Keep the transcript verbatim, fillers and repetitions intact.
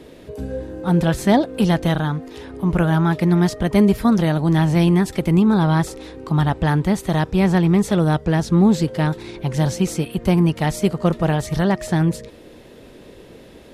Entre el cel i la terra, un programa que només pretén difondre algunes eines que tenim a l'abast, com ara plantes, teràpies, aliments saludables, música, exercici i tècniques psicocorporals i relaxants,